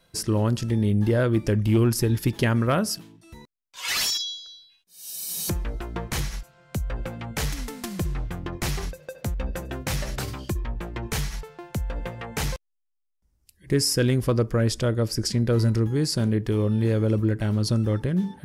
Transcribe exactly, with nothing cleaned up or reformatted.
It's launched in India with a dual selfie cameras. It is selling for the price tag of sixteen thousand rupees and it is only available at amazon dot in.